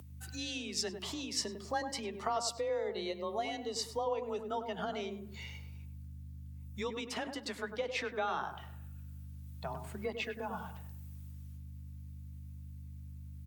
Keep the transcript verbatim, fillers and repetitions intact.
ease and peace and plenty and prosperity, and the land is flowing with milk and honey, you'll be tempted to forget your God. Don't forget your God.